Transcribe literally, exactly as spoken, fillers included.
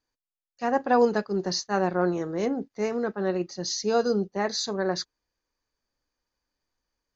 Cada pregunta contestada erròniament té una penalització d'un terç sobre les